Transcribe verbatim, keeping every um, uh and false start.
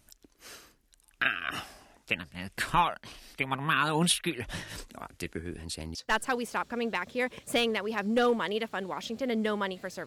Ah, den er blevet kold. Det må du meget undskylde. Nå, det behøvede han sandelig. That's how we stop coming back here, saying that we have no money to fund Washington and no money for service.